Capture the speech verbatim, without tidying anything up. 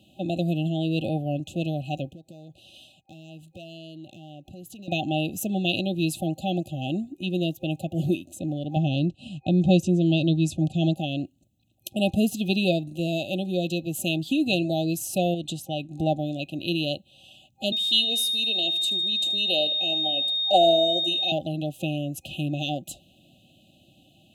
at Motherhood in Hollywood, over on Twitter at Heather Bricko. I've been uh, posting about my some of my interviews from Comic-Con, even though it's been a couple of weeks. I'm a little behind. I've been posting some of my interviews from Comic-Con. And I posted a video of the interview I did with Sam Hugan where I was so just, like, blubbering like an idiot. And he was sweet enough to retweet it, and, like, all the Outlander fans came out.